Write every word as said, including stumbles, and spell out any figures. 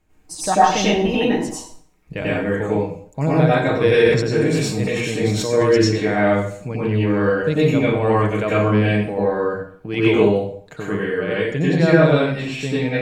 destruction payment. Yeah, yeah, very cool. I want to back up a bit because there's just some interesting stories that you have when you were thinking of more of a government or legal career, right? Didn't you have an interesting